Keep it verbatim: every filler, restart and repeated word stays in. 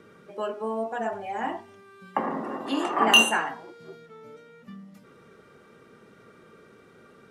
polvo para hornear y la sal.